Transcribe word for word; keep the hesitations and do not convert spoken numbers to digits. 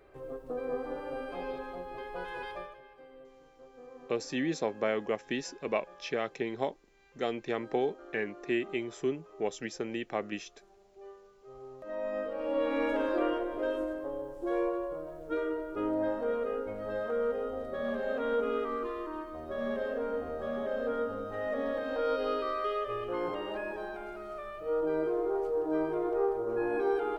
A series of biographies about Chia Keng Hock, Gan Thiam Poh and Tay Eng Soon was recently published.